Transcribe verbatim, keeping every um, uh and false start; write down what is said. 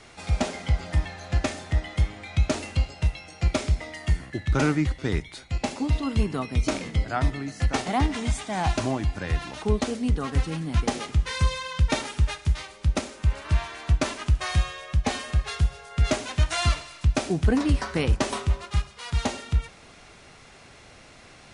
U prvih pet. Kulturni događaj. Rang lista. Rang lista. Moj predlog. Kulturni događaj nedelje. U prvih pet.